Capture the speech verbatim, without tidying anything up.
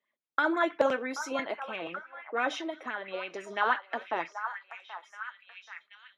Unlike Belarusian Akane, Russian Akane does not affect